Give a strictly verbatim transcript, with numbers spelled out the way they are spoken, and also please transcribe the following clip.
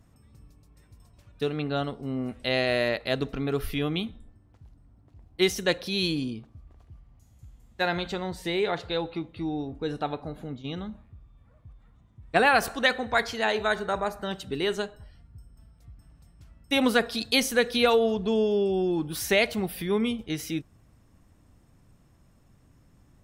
Se eu não me engano, um, é, é do primeiro filme. Esse daqui, sinceramente eu não sei. Eu acho que é o que, que o Coisa tava confundindo. Galera, se puder compartilhar aí vai ajudar bastante, beleza? Temos aqui, esse daqui é o do, do sétimo filme. Esse